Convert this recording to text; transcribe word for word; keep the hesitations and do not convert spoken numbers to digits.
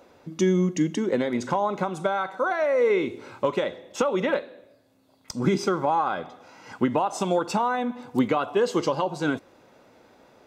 Do, do, do, and that means Colin comes back. Hooray! Okay, so we did it. We survived. We bought some more time. We got this, which will help us in a